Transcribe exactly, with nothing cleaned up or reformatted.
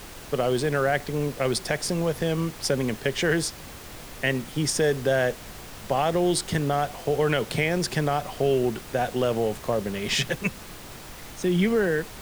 but I was interacting, I was texting with him, sending him pictures, and he said that bottles cannot hold, or no, cans cannot hold that level of carbonation. So you were